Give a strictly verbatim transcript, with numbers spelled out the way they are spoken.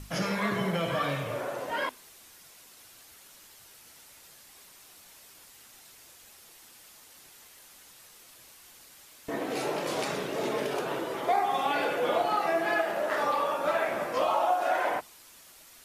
Schon Übung dabei.